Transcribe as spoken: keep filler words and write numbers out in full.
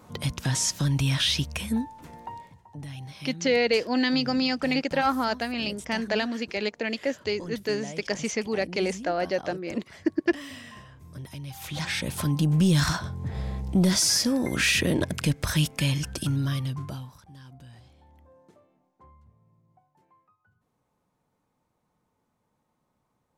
etwas von dir schicken? Qué chévere. Un amigo mío con el que trabajaba también le encanta la música electrónica, estoy, entonces estoy casi segura que él estaba allá también. Und eine Flasche von die Bier, das so schön hat geprickelt in meine Bauchnabel.